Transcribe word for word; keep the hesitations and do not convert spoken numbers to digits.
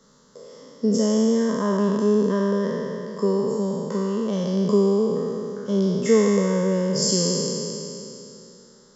Zainal Abidin Ahmad, Goh Koh Pui and Goh and Jo Marion Seow.